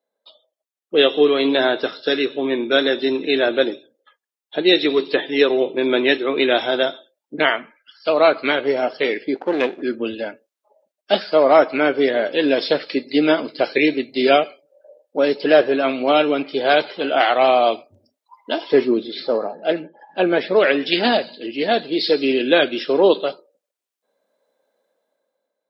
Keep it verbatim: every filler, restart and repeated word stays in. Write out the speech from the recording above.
ويقول إنها تختلف من بلد إلى بلد، هل يجب التحذير ممن يدعو إلى هذا؟ نعم، الثورات ما فيها خير في كل البلدان، الثورات ما فيها إلا سفك الدماء وتخريب الديار وإتلاف الأموال وانتهاك الأعراض، لا تجوز الثورات. المشروع الجهاد، الجهاد في سبيل الله بشروطه،